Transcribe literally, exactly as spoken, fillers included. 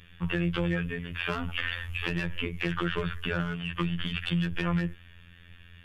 territorial des médecins, c'est-à-dire qu'il y a quelque chose, qu'il y a un dispositif qui ne permet